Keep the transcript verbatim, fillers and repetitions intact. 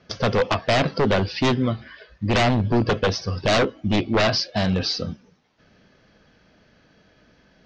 È stato aperto dal film Grand Budapest Hotel di Wes Anderson.